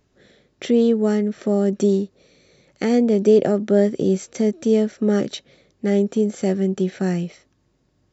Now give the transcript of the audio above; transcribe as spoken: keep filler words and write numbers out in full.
three one four D and the date of birth is thirtieth March nineteen seventy five